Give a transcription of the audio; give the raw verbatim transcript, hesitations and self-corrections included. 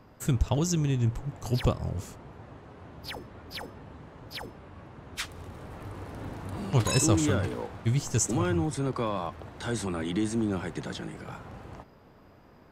Für eine Pause mir den Punkt Gruppe auf. Oh, da ist auch schon. Gewicht des Drachen.